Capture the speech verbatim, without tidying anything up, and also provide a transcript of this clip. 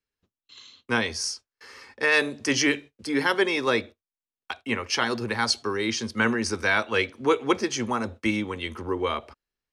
Nice. And did you do you have any like uh, you know childhood aspirations, memories of that? Like what what did you want to be when you grew up?